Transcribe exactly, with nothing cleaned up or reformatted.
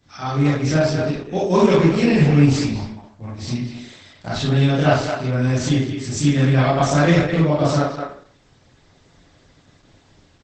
había quizás, hoy lo que tienen es buenísimo, porque si hace un año atrás te iban a decir, Cecilia, mira, va a pasar esto, va a pasar